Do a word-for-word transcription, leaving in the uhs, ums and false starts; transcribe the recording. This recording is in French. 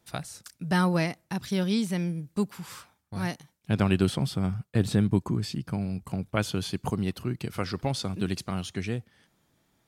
fassent ? Ben ouais, a priori, ils aiment beaucoup. Ouais. ouais. Dans les deux sens, hein. Elles aiment beaucoup aussi quand, quand on passe ces premiers trucs. Enfin, je pense, hein, de l'expérience que j'ai.